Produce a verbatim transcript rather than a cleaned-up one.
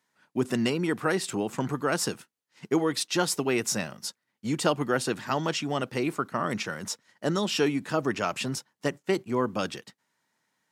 with the Name Your Price tool from Progressive. It works just the way it sounds. You tell Progressive how much you want to pay for car insurance, and they'll show you coverage options that fit your budget.